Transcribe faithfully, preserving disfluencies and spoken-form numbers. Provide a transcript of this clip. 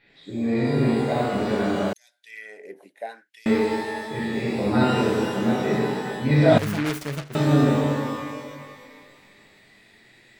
El picante, el tomate, el tomate, y esa mezcla, esa